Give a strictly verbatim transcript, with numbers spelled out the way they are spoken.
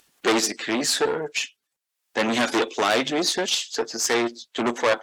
basic research. Then we have the applied research, so to say, to look for